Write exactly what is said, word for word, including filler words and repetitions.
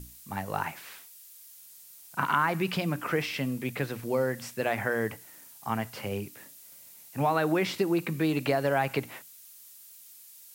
my life. I became a Christian because of words that I heard on a tape. And while I wish that we could be together, I could